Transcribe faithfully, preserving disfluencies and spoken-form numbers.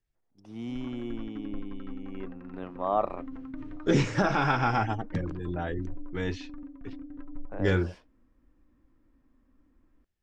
دينمارك. يا ابن اللعيب، ماشي. جامد. ماشي.